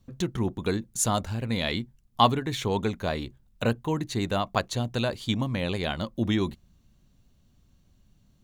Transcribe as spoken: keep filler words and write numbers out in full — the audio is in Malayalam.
മറ്റ് ട്രൂപ്പുകൾ സാധാരണയായി അവരുടെ ഷോകൾക്കായി റെക്കോർഡ് ചെയ്ത പശ്ചാത്തല ഹിമമേളയാണ് ഉപയോഗി